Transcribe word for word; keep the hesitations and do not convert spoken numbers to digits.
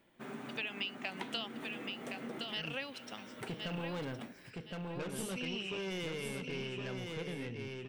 Pero me encantó, pero me encantó, me re gustó. Es que está muy buena, es que está muy buena. La última que vi fue eh, La mujer en el,